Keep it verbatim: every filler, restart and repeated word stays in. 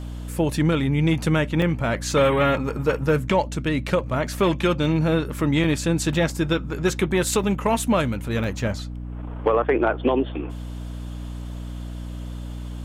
forty million, you need to make an impact. So uh, th th they've got to be cutbacks. Phil Gooden uh, from Unison suggested that th this could be a Southern Cross moment for the N H S. Well, I think that's nonsense.